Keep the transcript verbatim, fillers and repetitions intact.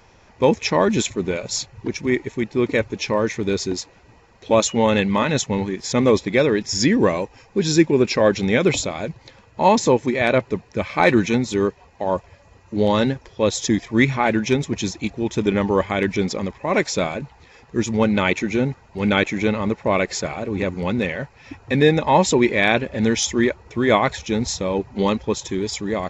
Both charges for this, which we, if we look at the charge for this is plus one and minus one, we sum those together, it's zero, which is equal to the charge on the other side. Also, if we add up the, the hydrogens, there are one plus two, three hydrogens, which is equal to the number of hydrogens on the product side. There's one nitrogen, one nitrogen on the product side. We have one there. And then also we add, and there's three, three oxygens, so one plus two is three oxygens.